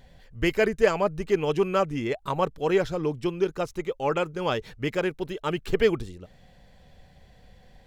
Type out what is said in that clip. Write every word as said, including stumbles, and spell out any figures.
বেকারিতে আমার দিকে নজর না দিয়ে আমার পরে আসা লোকজনদের কাছ থেকে অর্ডার নেওয়ায় বেকারের প্রতি আমি ক্ষেপে উঠেছিলাম।